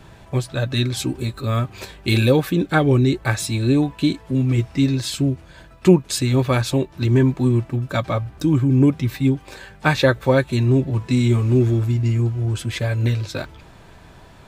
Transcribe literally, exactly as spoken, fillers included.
constater sur écran et là au fin abonné assurez-vous que vous mettez sous toutes ces façons les mêmes pour YouTube capable toujours notifier à chaque fois que nous portons une nouvelle vidéo pour sur channel ça.